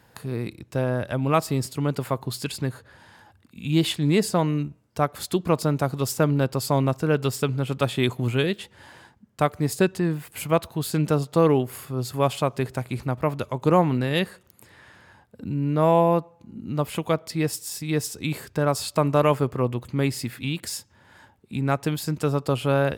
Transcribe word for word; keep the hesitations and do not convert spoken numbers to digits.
te emulacje instrumentów akustycznych, jeśli nie są tak w stu procentach dostępne, to są na tyle dostępne, że da się ich użyć. Tak niestety w przypadku syntezatorów, zwłaszcza tych takich naprawdę ogromnych, no na przykład jest, jest ich teraz sztandarowy produkt Massive X i na tym syntezatorze